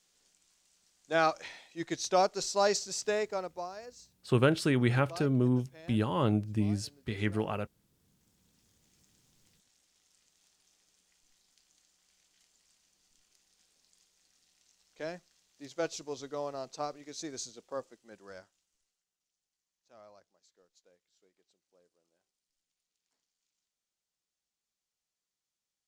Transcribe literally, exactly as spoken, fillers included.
Now, you could start to slice the steak on a bias. So eventually we have to move beyond these behavioral adaptations. Okay, these vegetables are going on top. You can see this is a perfect mid-rare. That's how I like my skirt steak, so you get some flavor in there.